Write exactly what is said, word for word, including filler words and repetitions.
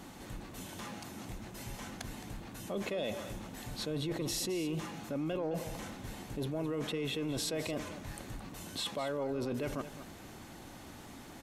Okay, so as you can see, the middle is one rotation, the second spiral is a different